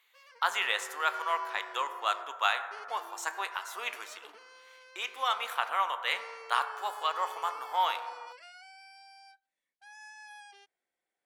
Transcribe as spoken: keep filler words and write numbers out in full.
আজি ৰেষ্টুৰাখনৰ খাদ্যৰ সোৱাদটো পাই মই সঁচাকৈ আচৰিত হৈছিলোঁ। এইটো আমি সাধাৰণতে তাত পোৱা সোৱাদৰ সমান নহয়।